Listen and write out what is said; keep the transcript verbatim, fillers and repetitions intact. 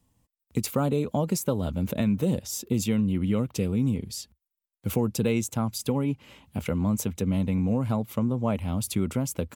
It's Friday, August eleventh, and this is your New York Daily News. Before today's top story, after months of demanding more help from the White House to address the